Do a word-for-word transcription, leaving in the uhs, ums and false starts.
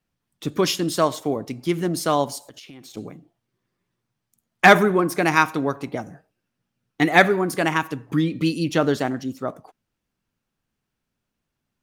to push themselves forward, to give themselves a chance to win. Everyone's going to have to work together. And everyone's going to have to be each other's energy throughout the course.